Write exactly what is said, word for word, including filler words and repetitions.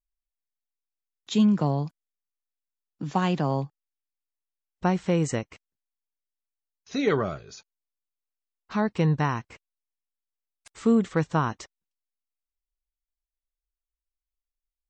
jingle, vital, biphasic, theorize, harken back, food for thought.